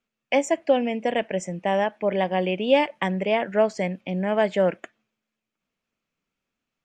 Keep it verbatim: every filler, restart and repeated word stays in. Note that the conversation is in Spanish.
Es actualmente representada por la Galería Andrea Rosen en Nueva York.